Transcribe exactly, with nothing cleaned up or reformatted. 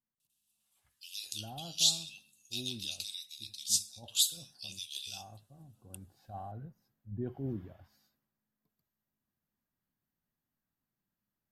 Clara Rojas ist die Tochter von Clara González de Rojas.